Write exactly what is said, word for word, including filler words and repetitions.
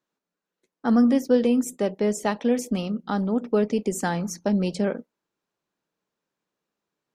Among these buildings that bear Sackler's name are noteworthy designs by Major.